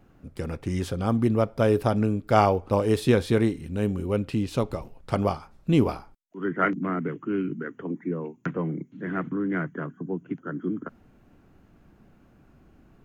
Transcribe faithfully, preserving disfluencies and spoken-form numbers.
เจ้าหน้าที่สนามบินวัดไตท่านหนึ่งกล่าวต่อเอเชียซีรีในมื้อวันที่ยี่สิบเก้าธันวาคมนี่ว่าผู้โดยสารมาแบบคือแบบท่องเที่ยวต้องได้รับอนุญาตจากสภากิจการศูนย์กลาง